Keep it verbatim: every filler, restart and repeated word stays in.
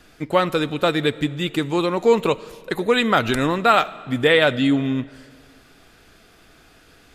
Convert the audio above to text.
cinquanta deputati del P D che votano contro. Ecco, quell'immagine non dà l'idea di un